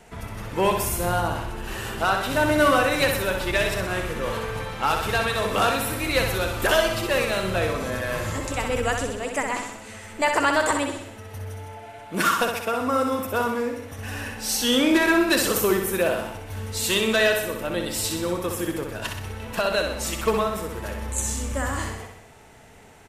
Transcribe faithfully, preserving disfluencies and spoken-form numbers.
僕さ、諦めの悪いやつは嫌いじゃないけど、諦めの悪すぎるやつは大嫌いなんだよね。諦めるわけにはいかない。仲間のために。仲間のため？死んでるんでしょそいつら。死んだやつのために死のうとするとか、ただの自己満足だよ。違う。